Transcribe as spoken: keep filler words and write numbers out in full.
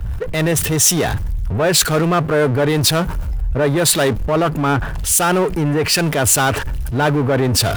Anaesthesia वयस्कहरूमा प्रयोग गरिन्छ र यसलाई पलकमा सानो इन्जेक्सनका साथ लागू गरिन्छ।